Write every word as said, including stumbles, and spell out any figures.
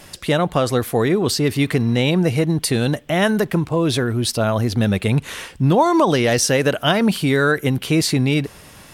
piano puzzler for you. We'll see if you can name the hidden tune and the composer whose style he's mimicking. Normally, I say that I'm here in case you need